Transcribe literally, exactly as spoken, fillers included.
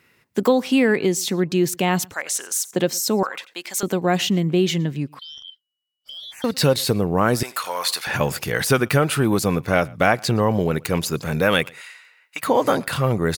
The goal here is to reduce gas prices that have soared because of the Russian invasion of Ukraine. Also touched on the rising cost of healthcare, said the country was on the path back to normal when it comes to the pandemic. He called on Congress